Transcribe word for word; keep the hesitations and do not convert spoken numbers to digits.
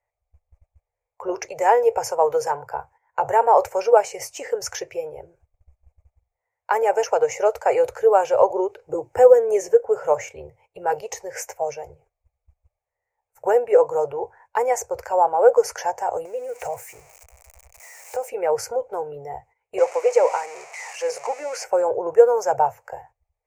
Klucz idealnie pasował do zamka, a brama otworzyła się z cichym skrzypieniem. Ania weszła do środka i odkryła, że ogród był pełen niezwykłych roślin i magicznych stworzeń. W głębi ogrodu Ania spotkała małego skrzata o imieniu Tofi. Tofi miał smutną minę i opowiedział Ani, że zgubił swoją ulubioną zabawkę.